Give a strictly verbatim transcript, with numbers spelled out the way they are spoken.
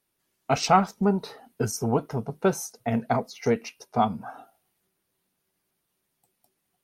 A shaftment is the width of the fist and outstretched thumb.